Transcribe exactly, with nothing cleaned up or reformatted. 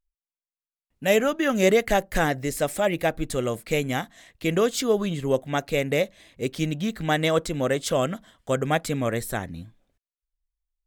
Nairobi ong'ere kaka the Safari Capital of Kenya kendo ochiwo winjruok makende e kind gik ma ne otimore chon kod matimore sani.